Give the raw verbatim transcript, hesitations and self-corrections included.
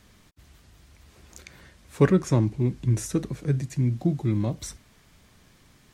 For example, instead of editing Google Maps,